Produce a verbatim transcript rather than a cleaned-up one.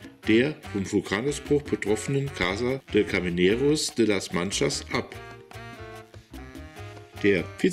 der vom Vulkanausbruch betroffenen Casa de Camineros de las Manchas ab. Der